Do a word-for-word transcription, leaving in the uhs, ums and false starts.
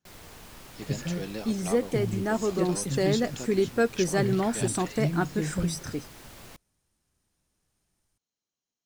Ils étaient d'une arrogance telle que les peuples allemands se sentaient un peu frustrés.